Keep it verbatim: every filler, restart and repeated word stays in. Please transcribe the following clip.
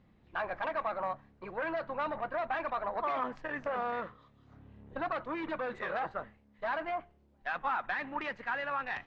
நாங்க கணக்க பார்க்கணும். நீ ஒழுங்கா தூங்காம பத்து ரூபா பேங்க பார்க்கணும். ஓகே சரி சார். என்னப்பா தூங்கிட்டே பதில் சொல்ற சார்? யாரது? ஏப்பா பேங்க் மூடியாச்சு, காலையில வாங்க.